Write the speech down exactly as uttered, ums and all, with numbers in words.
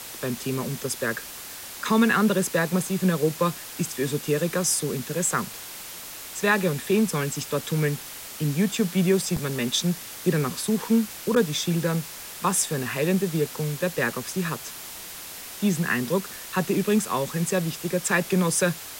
beim Thema Untersberg. Kaum ein anderes Bergmassiv in Europa ist für Esoteriker so interessant. Zwerge und Feen sollen sich dort tummeln. In YouTube-Videos sieht man Menschen, die danach suchen oder die schildern, was für eine heilende Wirkung der Berg auf sie hat. Diesen Eindruck hatte übrigens auch ein sehr wichtiger Zeitgenosse,